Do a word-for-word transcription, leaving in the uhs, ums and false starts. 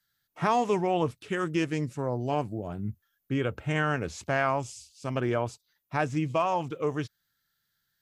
how the role of caregiving for a loved one, be it a parent, a spouse, somebody else, has evolved over